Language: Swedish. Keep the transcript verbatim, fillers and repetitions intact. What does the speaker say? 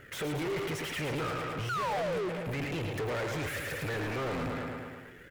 Som grekisk kvinna, jag vill inte vara gift med en man.